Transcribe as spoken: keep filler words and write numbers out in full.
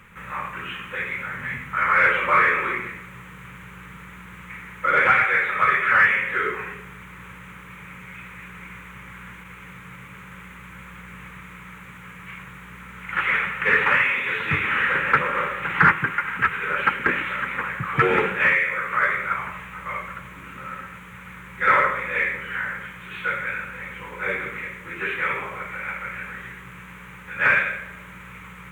I'll do some thinking. I mean, I might have somebody in a week. But I'd like to get somebody trained, too. It's mainly to see if I should make something like cool egg we're fighting now about, uh, you know what I mean, egg was kind of just step in and things. Well, egg, we just get along with that happen every year. And that's